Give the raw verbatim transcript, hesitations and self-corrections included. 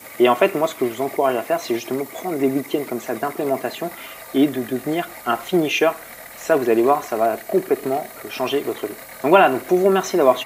Et en fait, moi, ce que je vous encourage à faire, c'est justement prendre des week-ends comme ça d'implémentation et de devenir un finisher. Ça, vous allez voir, ça va complètement changer votre vie. Donc voilà, donc pour vous remercier d'avoir suivi